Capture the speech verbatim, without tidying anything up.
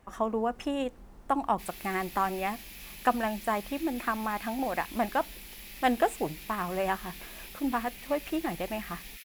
เขารู้ว่าพี่ต้องออกจากงานตอนนี้กำลังใจที่มันทำมาทั้งหมดอ่ะมันก็มันก็สูญเปล่าเลยอะค่ะคุณบาสช่วยพี่หน่อยได้ไหมคะ